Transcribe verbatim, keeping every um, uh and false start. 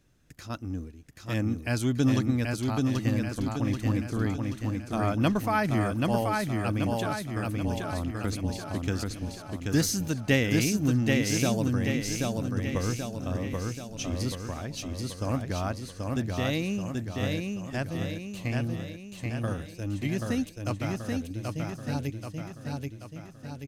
The continuity. The continuity. And as we've been and looking at as the we've been looking at from twenty twenty-three, twenty twenty-three, uh, number five here, uh, number five here. I mean, five here. I mean, on Christmas because because this is the day this is the when day we celebrate celebrate the birth of birth Jesus Christ, Jesus Son of God, the day the day heaven came came earth. And do you think about do you think about